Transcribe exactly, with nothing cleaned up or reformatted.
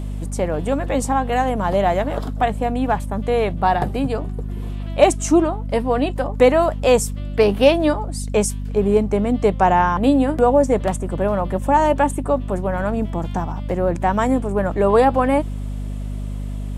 Yo me pensaba que era de madera, ya me parecía a mí bastante baratillo. Es chulo, es bonito, pero es pequeño, es evidentemente para niños. Luego es de plástico, pero bueno, que fuera de plástico, pues bueno, no me importaba. Pero el tamaño, pues bueno, lo voy a poner